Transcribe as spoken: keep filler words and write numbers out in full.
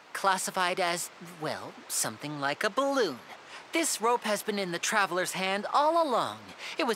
classified as, well, something like a balloon. This rope has been in the Traveler's hand all along. It was